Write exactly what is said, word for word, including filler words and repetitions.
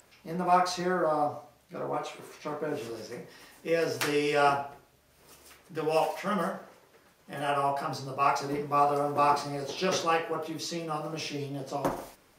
In the box here, uh, got to watch for sharp edges, I think, is the uh, DeWalt trimmer, and that all comes in the box. I didn't bother unboxing it. It's just like what you've seen on the machine. It's all